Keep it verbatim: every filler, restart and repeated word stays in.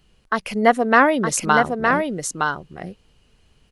I can never marry Miss Mildmay. I can never marry Miss Mildmay.